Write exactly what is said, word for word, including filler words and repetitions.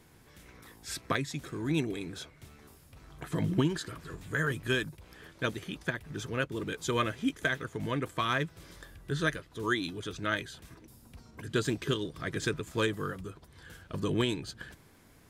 Spicy Korean wings from Wingstop. They're very good. Now the heat factor just went up a little bit. So on a heat factor from one to five, this is like a three, which is nice. It doesn't kill, like I said, the flavor of the of the wings.